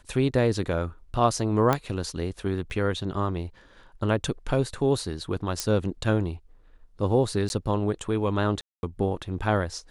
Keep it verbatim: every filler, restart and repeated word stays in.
three days ago, passing miraculously through the Puritan army, and I took post horses with my servant Tony. The horses upon which we were mounted were bought in Paris,